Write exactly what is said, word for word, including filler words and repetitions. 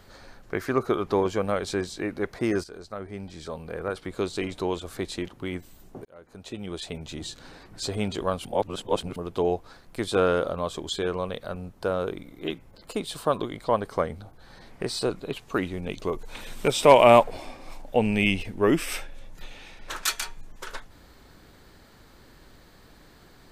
But if you look at the doors, you'll notice it appears that there's no hinges on there. That's because these doors are fitted with uh, continuous hinges. It's a hinge that runs from the bottom of the door, gives a, a nice little seal on it, and uh, it keeps the front looking kind of clean. It's a, it's a pretty unique look. Let's start out on the roof.